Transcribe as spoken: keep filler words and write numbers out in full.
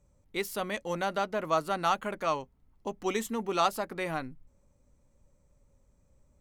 ਇਸ ਸਮੇਂ ਉਨ੍ਹਾਂ ਦਾ ਦਰਵਾਜ਼ਾ ਨਾ ਖੜਕਾਓ। ਉਹ ਪੁਲਿਸ ਨੂੰ ਬੁਲਾ ਸਕਦੇ ਹਨ।